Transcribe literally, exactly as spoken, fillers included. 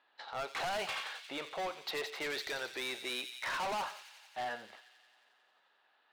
Okay, the important test here is going to be the colour and